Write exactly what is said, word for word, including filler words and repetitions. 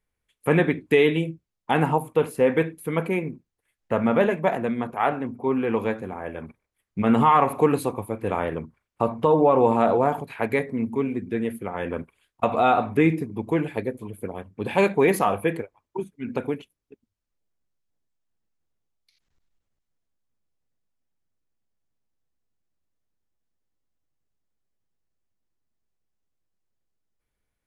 فانا بالتالي انا هفضل ثابت في مكاني. طب ما بالك بقى لما اتعلم كل لغات العالم؟ ما انا هعرف كل ثقافات العالم، هتطور وه... وهاخد حاجات من كل الدنيا في العالم، ابقى ابديتد بكل الحاجات اللي في العالم. ودي حاجه كويسه على فكره، جزء من تكوين.